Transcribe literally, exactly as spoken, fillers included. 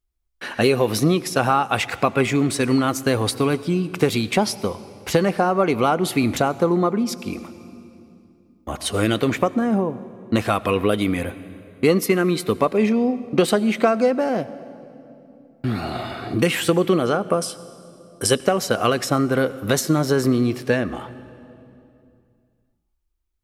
A jeho vznik sahá až k papežům sedmnáctého století, kteří často přenechávali vládu svým přátelům a blízkým. A co je na tom špatného? Nechápal Vladimír. Jen si na místo papežů dosadíš K G B. Hmm. Jdeš v sobotu na zápas? Zeptal se Alexandr ve snaze změnit téma.